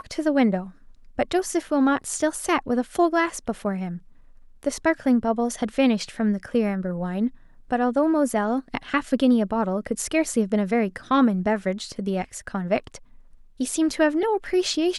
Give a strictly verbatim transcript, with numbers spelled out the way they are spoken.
to the window, but Joseph Wilmot still sat with a full glass before him. The sparkling bubbles had vanished from the clear amber wine, but although Moselle, at half a guinea a bottle, could scarcely have been a very common beverage to the ex-convict, he seemed to have no appreciation